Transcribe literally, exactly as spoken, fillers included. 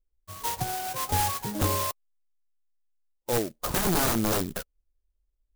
Oh, come on, Link.